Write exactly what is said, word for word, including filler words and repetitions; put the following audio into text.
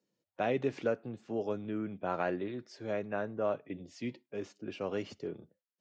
Beide Flotten fuhren nun parallel zueinander in südöstlicher Richtung.